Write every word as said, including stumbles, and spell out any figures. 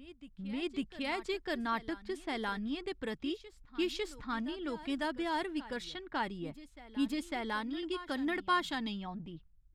में दिक्खेआ ऐ जे कर्नाटक च सैलानियें दे प्रति किश स्थानी लोकें दा ब्यहार विकर्शनकारी ऐ की जे सैलानियें गी कन्नड़ भाशा नेईं औंदी।